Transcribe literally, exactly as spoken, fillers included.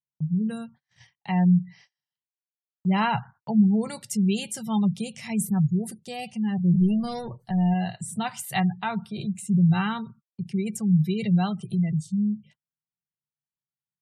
voelen. En ja, om gewoon ook te weten van oké, okay, ik ga eens naar boven kijken, naar de hemel, uh, 's nachts en ah, oké, okay, ik zie de maan. Ik weet ongeveer in welke energie